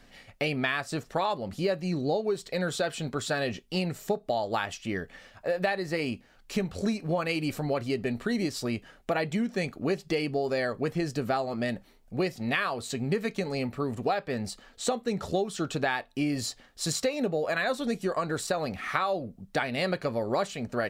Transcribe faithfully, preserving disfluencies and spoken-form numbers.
a massive problem. He had the lowest interception percentage in football last year. That is a complete one eighty from what he had been previously, but I do think with Daboll there, with his development, with now significantly improved weapons, something closer to that is sustainable. And I also think you're underselling how dynamic of a rushing threat